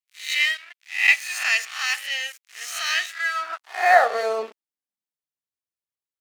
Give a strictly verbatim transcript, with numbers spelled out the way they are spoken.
gym, exercise classes, massage room, hair room.